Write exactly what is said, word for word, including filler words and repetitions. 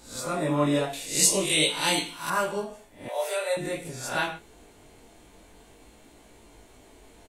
esta memoria es porque hay algo, obviamente, que se está